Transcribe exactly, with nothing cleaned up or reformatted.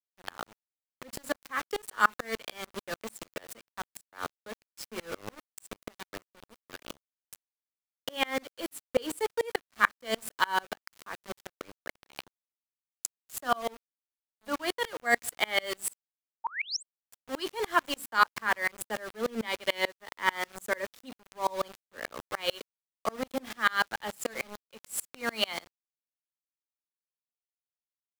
um, which is a practice offered in Yoga Sutras. It comes from book two, Sutra number twenty-three. And it's basically the practice of cognitive reframing. So the way that it works is we can have these thought patterns that are really negative and sort of keep rolling through, right? Or we can have a certain experience